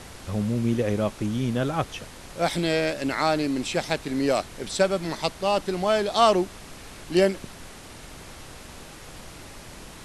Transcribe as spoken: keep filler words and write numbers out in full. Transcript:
هموم العراقيين العطشة. احنا نعاني من شحة المياه بسبب محطات المياه الآرو، لأن